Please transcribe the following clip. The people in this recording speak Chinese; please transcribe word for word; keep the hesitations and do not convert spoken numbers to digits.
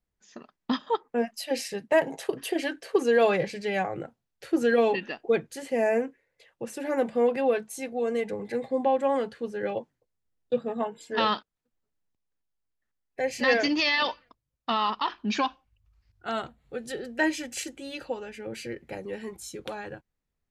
是吗？呃，确实，但兔确实兔子肉也是这样的。兔子肉，是的，我之前我四川的朋友给我寄过那种真空包装的兔子肉，就很好吃。嗯，但是，那今天，啊啊，你说，嗯，我这但是吃第一口的时候是感觉很奇怪的。